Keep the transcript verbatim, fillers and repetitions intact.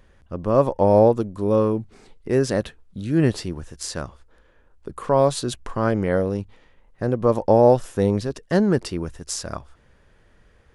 Above all, the globe is at unity with itself. The cross is primarily and above all things at enmity with itself.